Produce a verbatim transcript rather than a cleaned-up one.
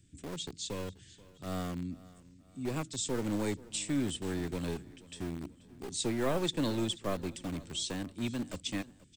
force it. So um, you have to sort of, in a way, choose where you're going to, to so you're always going to lose probably twenty percent, even a chance.